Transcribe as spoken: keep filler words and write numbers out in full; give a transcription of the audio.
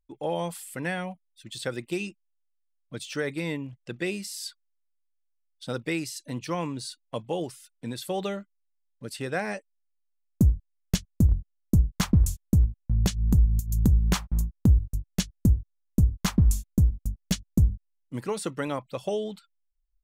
off for now. So we just have the gate. Let's drag in the bass. So the bass and drums are both in this folder. Let's hear that. And we can also bring up the hold.